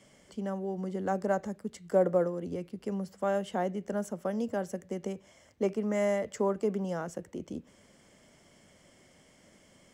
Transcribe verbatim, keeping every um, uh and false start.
थी ना वो मुझे लग रहा था कुछ गड़बड़ हो रही है, क्योंकि मुस्तफ़ा शायद इतना सफ़र नहीं कर सकते थे, लेकिन मैं छोड़ के भी नहीं आ सकती थी।